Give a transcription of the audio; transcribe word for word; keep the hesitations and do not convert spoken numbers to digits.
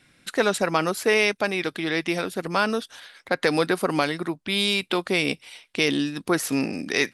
Que los hermanos sepan y lo que yo les dije a los hermanos, tratemos de formar el grupito, que, que él pues mm, eh,